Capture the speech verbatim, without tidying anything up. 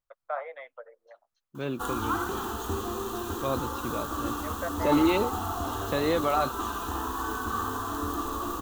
लगता ही नहीं पड़ेगी हमें। बिल्कुल बिल्कुल, बहुत अच्छी बात है। न्यूटन ने ही चलिए, चलिए बड़ा